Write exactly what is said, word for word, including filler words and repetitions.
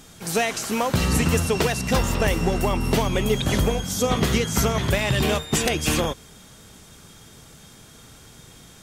Zach Smoke, see it's a West Coast thing where I'm from, and if you want some, get some, bad enough, take some.